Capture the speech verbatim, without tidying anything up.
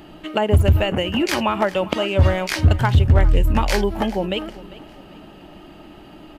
light as a feather. You know my heart don't play around. Akashic Records, my Olu Congo maker.